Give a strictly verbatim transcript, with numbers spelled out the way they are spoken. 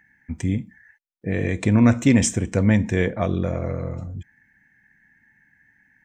eh, che non attiene strettamente al,